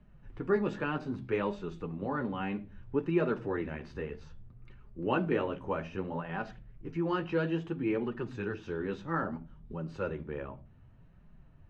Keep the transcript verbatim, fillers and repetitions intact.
to bring Wisconsin's bail system more in line with the other forty-nine states. One ballot question will ask if you want judges to be able to consider serious harm when setting bail.